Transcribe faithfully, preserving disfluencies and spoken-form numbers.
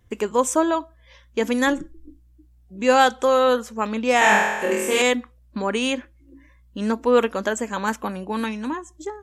se quedó solo y al final vio a toda su familia crecer, morir y no pudo reencontrarse jamás con ninguno y nomás ya